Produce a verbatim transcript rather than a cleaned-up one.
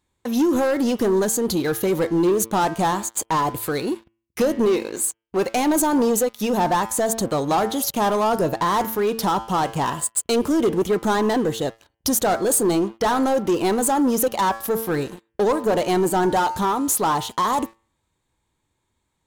Have you heard you can listen to your favorite news podcasts ad-free? Good news! With Amazon Music, you have access to the largest catalog of ad-free top podcasts, included with your Prime membership. To start listening, download the Amazon Music app for free, or go to amazon dot com slash ad